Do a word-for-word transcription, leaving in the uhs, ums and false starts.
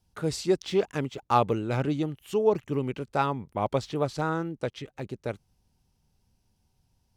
خٲصیت چھِ امِچ آبہٕ لہرٕ یِم ژور کِلومیٖٹر تام واپس چھِ وسان تہٕ چھِ اکہِ طرفہٕ